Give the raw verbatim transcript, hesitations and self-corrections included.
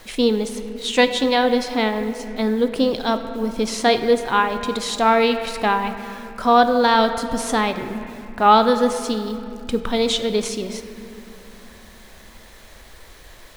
Themis, stretching out his hands and looking up with his sightless eye to the starry sky, called aloud to Poseidon, god of the sea, to punish Odysseus.